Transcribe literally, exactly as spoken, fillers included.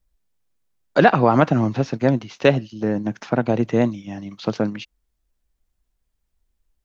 لا هو عامة هو مسلسل جامد يستاهل إنك تتفرج عليه تاني، يعني مسلسل مش